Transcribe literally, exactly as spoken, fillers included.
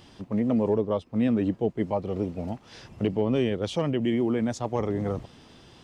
பண்ணிவிட்டு நம்ம road cross பண்ணி அந்த ஹிப்போ போய் பார்த்துட்டு போனோம். பட் இப்போ வந்து ரெஸ்டாரண்ட் எப்படி இருக்குது, உள்ளே என்ன சாப்பாடு இருக்குங்கிறது